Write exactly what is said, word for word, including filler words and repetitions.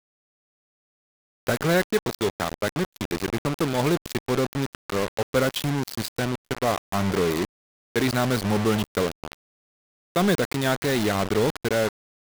Takhle, jak tě poslouchám, tak mi přijde, že bychom to mohli připodobnit k operačnímu systému třeba Android, který známe z mobilních telefonů. Tam je taky nějaké jádro, které